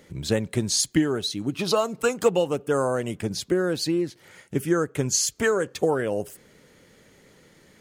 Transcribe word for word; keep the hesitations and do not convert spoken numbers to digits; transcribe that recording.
and conspiracy, which is unthinkable that there are any conspiracies. If you're a conspiratorial